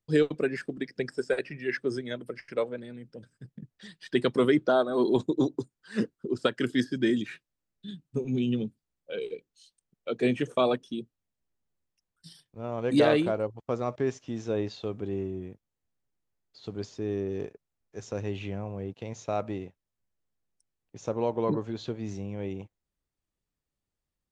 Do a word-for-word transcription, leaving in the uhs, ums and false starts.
morreu pra descobrir que tem que ser sete dias cozinhando pra tirar o veneno, então a gente tem que aproveitar, né, o, o, o sacrifício deles, no mínimo. É, é o que a gente fala aqui. Não, legal, aí... cara. Eu vou fazer uma pesquisa aí sobre, sobre esse, essa região aí. Quem sabe, quem sabe logo logo eu vi o seu vizinho aí.